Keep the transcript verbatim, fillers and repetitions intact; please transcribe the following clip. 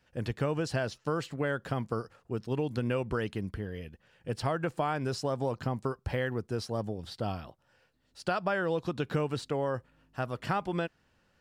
and Tecovas has first wear comfort with little to no break-in period. It's hard to find this level of comfort paired with this level of style. Stop by your local Tecovas store, have a compliment.